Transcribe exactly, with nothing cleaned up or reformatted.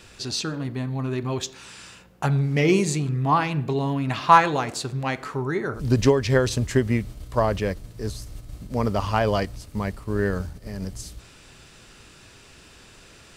This has certainly been one of the most amazing, mind-blowing highlights of my career. The George Harrison Tribute Project is one of the highlights of my career, and it's